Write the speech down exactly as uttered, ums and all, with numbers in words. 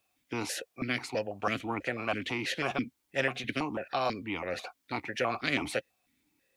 this next level breath work and meditation and energy development. I'll be honest, Doctor John, I am sick.